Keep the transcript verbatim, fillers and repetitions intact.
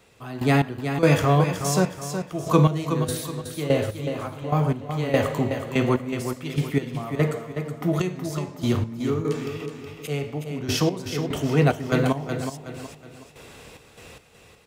Il y a de cohérence pour commander une pierre vibratoire, une pierre qu'on pourrait évoluer spirituellement avec, qu'on pourrait vous sentir mieux, et beaucoup de choses que vous trouverez naturellement.